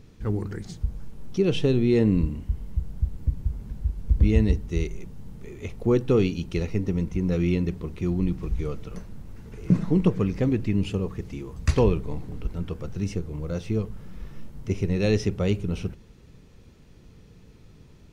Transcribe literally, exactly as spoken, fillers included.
a Bullrich. Quiero ser bien, bien este, escueto y, y que la gente me entienda bien de por qué uno y por qué otro. Eh, Juntos por el Cambio tiene un solo objetivo, todo el conjunto, tanto Patricia como Horacio, de generar ese país que nosotros